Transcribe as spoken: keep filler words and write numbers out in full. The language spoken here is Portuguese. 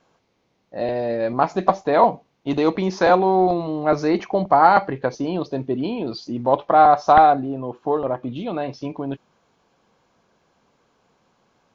é, massa de pastel, e daí eu pincelo um azeite com páprica, assim, uns temperinhos, e boto pra assar ali no forno rapidinho, né, em cinco minutos.